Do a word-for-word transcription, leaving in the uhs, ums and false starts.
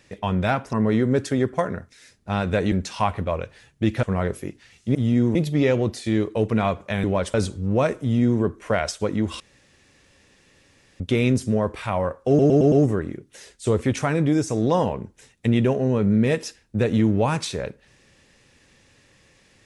on that platform where you admit to your partner uh, that you can talk about it because pornography. You, you need to be able to open up and watch, because what you repress, what you gains more power over you. So if you're trying to do this alone and you don't want to admit that you watch it,